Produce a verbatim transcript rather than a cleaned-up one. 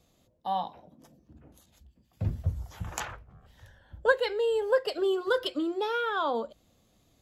all. Look at me, look at me, look at me now.